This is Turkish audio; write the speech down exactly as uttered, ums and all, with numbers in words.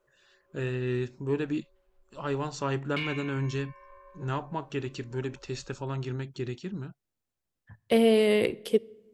Ee, böyle bir hayvan sahiplenmeden önce ne yapmak gerekir? Böyle bir teste falan girmek gerekir mi? Ee,